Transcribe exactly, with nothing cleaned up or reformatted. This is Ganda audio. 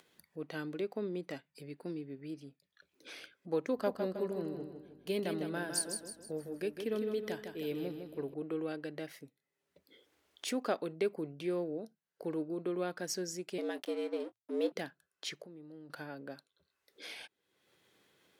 otambuleko mita ebikumi bibiri. Bw'otuuka ku nkulungu genda mu maaso ovuge kilomita emu ku luguudo lwa Gaddafi. Kyuka odde ku ddyowo ku luguudo lwa Kasozi k'e Makerere mita kikumi mu nkaaga.